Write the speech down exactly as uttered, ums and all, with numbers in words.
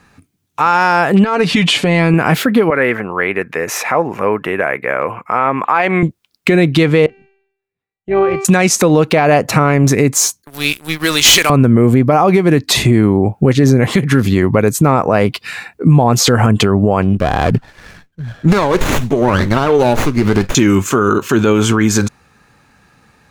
Uh, not a huge fan. I forget what I even rated this. How low did I go? Um, I'm gonna give it, you know, it's nice to look at at times. It's, we, we really shit on the movie, but I'll give it a two, which isn't a good review, but it's not like Monster Hunter one bad. No, it's boring. I will also give it a two for, for those reasons.